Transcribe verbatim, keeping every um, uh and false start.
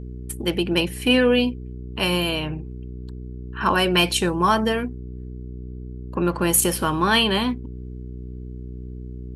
The Big Bang Theory, é, How I Met Your Mother, Como Eu Conheci a Sua Mãe, né?